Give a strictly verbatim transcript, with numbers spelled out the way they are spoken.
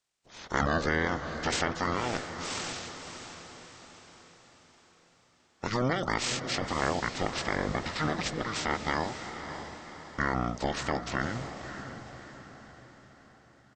Another percent file. Did you notice something I already touched on, but did you notice what he said now? In those felt too?